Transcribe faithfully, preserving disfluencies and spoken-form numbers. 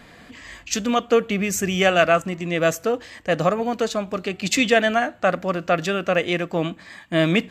শুধুমাত্র TV serial আর রাজনীতি নিয়ে ব্যস্ত, তাই ধর্মগ্রন্থ সম্পর্কে কিছুই জানে না, তারপরে তার জন্য তারা এরকম